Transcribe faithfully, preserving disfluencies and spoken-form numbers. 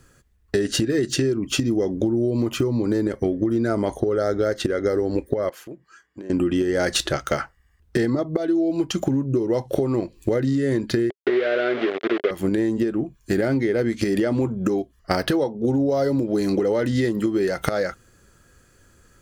Ekire ekyeru kiri waggulu w'omuti omunene ogulina amakoola aga kiragala omukwafu n'enduli eya kitaka. Emabbali w'omuti ku ludda olwa kkono waliyo ente eya langi enzirugavu n'enjeru era ng'erabika erya muddo, ate waggulu waayo mu bwengula waliyo enjuba eyakaayaka.